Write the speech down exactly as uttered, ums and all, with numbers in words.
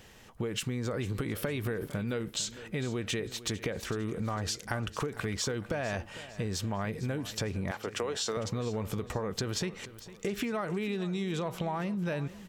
which means that you can put your favourite uh, notes in a widget to get through nice and quickly. So Bear is my note-taking app of choice, so that's another one for the productivity. If you like reading the news offline, then